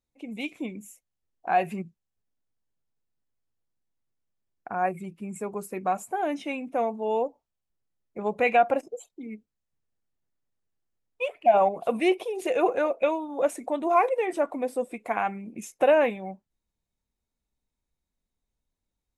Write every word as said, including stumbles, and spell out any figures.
Que Vikings? Ai, Vi- Ai, Vikings eu gostei bastante, hein? Então eu vou, eu vou pegar para assistir. Então, Vikings, eu, eu, eu, assim, quando o Ragnar já começou a ficar estranho,